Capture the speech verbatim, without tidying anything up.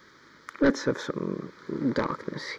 Let's have some darkness